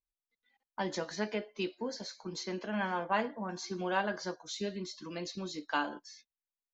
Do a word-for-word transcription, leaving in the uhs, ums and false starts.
Els jocs d'aquest tipus es concentren en el ball o en simular l'execució d'instruments musicals.